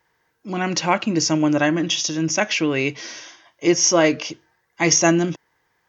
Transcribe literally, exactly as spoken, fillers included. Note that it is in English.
when I'm talking to someone that I'm interested in sexually, it's like I send them